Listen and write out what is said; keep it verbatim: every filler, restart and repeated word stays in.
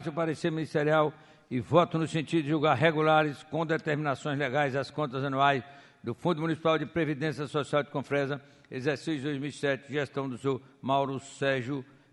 o parecer ministerial e voto no sentido de julgar regulares, com determinações legais, as contas anuais do Fundo Municipal de Previdência Social de Confresa, exercício dois mil e sete, gestão do senhor Mauro Sérgio